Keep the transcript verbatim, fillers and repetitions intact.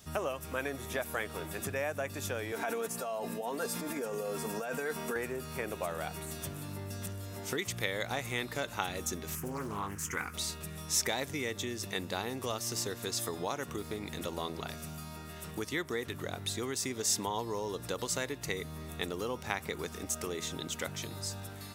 Hello, my name is Jeff Franklin, and today I'd like to show you how to install Walnut Studiolo's leather braided handlebar wraps. For each pair, I hand-cut hides into four long straps, skive the edges, and dye and gloss the surface for waterproofing and a long life. With your braided wraps, you'll receive a small roll of double-sided tape and a little packet with installation instructions.